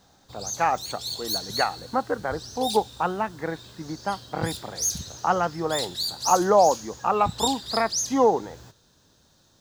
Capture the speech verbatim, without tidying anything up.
la caccia, quella legale, ma per dare sfogo all'aggressività repressa, alla violenza, all'odio, alla frustrazione.